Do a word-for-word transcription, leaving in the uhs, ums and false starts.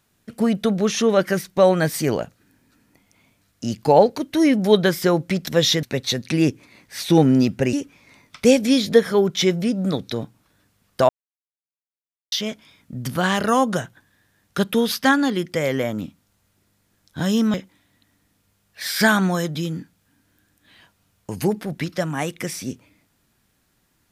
които бушуваха с пълна сила. И колкото Иво да се опитваше да впечатли с умни при, те виждаха очевидното. То имаше два рога, като останалите елени. А има само един. Во попита майка си: